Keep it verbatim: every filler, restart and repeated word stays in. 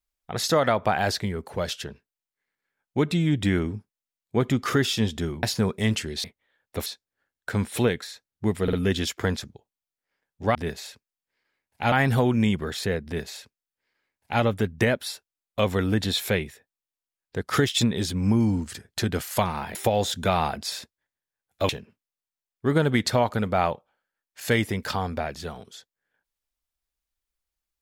I'll start out by asking you a question. What do you do, what do Christians do, national interest that conflicts with religious principle? Write this. Reinhold Niebuhr said this: out of the depths of religious faith, the Christian is moved to defy false gods. We're going to be talking about faith in combat zones.